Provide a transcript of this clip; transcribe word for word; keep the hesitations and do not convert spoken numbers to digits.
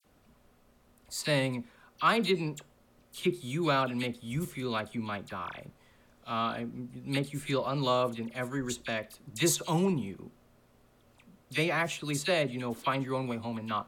saying, I didn't kick you out and make you feel like you might die, uh, make you feel unloved in every respect, disown you. They actually said, you know, find your own way home and not